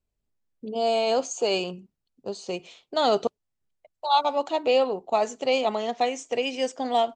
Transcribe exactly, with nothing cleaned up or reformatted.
É, eu sei. Eu sei. Não, eu tô sem lavar meu cabelo. Quase três. Amanhã faz três dias que eu não lavo.